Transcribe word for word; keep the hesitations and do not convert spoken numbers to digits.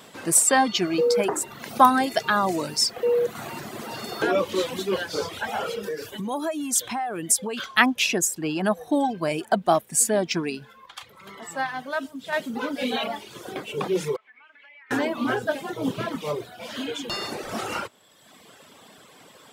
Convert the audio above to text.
The surgery takes five hours. Mohayi's parents wait anxiously in a hallway above the surgery.